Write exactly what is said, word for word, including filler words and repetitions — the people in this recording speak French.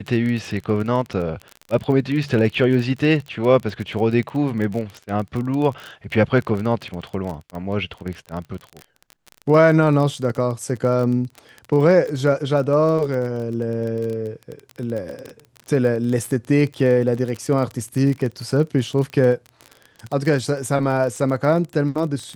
Prometheus et Covenant, euh, bah, Prometheus, t'as la curiosité, tu vois, parce que tu redécouvres, mais bon, c'est un peu lourd. Et puis après, Covenant, ils vont trop loin. Enfin, moi, j'ai trouvé que c'était un peu trop. Ouais, non, non, je suis d'accord. C'est comme. Pour vrai, j'a- j'adore euh, le, le, tu sais, le- l'esthétique, euh, la direction artistique et tout ça. Puis je trouve que. En tout cas, ça ça m'a ça m'a quand même tellement déçu